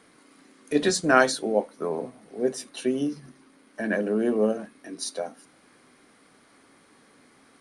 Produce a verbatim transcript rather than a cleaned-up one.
It is nice walk though, with trees and a river and stuff.